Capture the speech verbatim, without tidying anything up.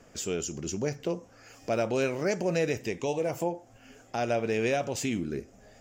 eso de su presupuesto para poder reponer este ecógrafo a la brevedad posible.